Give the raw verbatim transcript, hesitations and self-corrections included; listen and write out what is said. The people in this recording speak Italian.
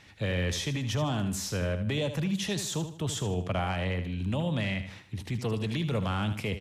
Eh, Shelley Jones, Beatrice Sottosopra è il nome, il titolo del libro, ma anche